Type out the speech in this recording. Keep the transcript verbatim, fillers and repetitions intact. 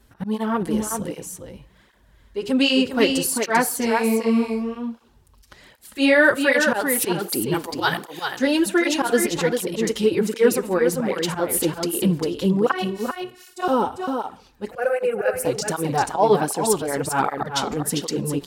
I mean, obviously. obviously. They can be, can quite, be distressing. quite distressing. Fear, fear for your child's, for your child's safety, number one. Number one. Dreams where your child is injured can indicate your fears or worries about your child's safety in waking life. Duh, duh. Like, why do I need a website to tell me that all of us are scared about our children's safety in waking